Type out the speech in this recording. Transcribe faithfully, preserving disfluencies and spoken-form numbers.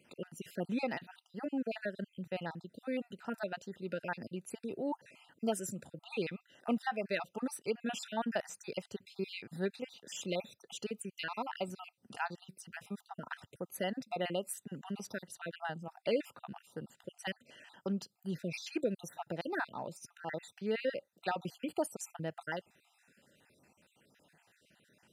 und sie verlieren einfach die jungen Wählerinnen und Wähler an die Grünen, die konservativ-liberalen an die C D U. Und das ist ein Problem. Und ja, wenn wir auf Bundesebene schauen, da ist die F D P wirklich schlecht, steht sie da. Also gerade liegt sie bei fünf Komma acht Prozent. Bei der letzten Bundestagswahl waren es noch elf Komma fünf Prozent. Und die Verschiebung des Verbrenner aus zum Beispiel, glaube ich nicht, dass das von der Breite